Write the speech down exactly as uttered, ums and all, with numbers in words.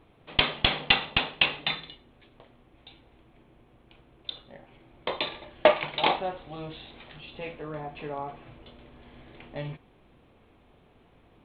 There. Once that's loose, just take the ratchet off and